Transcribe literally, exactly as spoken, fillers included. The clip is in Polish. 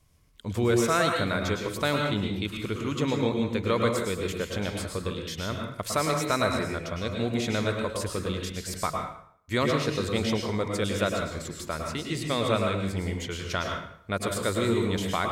W U S A i Kanadzie powstają kliniki, w których ludzie mogą integrować swoje doświadczenia psychodeliczne, a w samych Stanach Zjednoczonych mówi się nawet o psychodelicznych spa. Wiąże się to z większą komercjalizacją tych substancji i związanych z nimi przeżyciami, na co wskazuje również fakt,